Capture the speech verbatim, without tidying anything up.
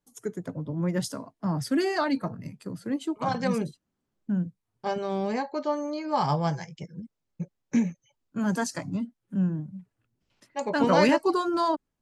作ってたこと思い出したわ。ああ、それありかもね。今日それにしようかな。まあでも、うん。あの、親子丼には合わないけどね。まあ確かにね。うん。なんかこの間、なんか親子丼の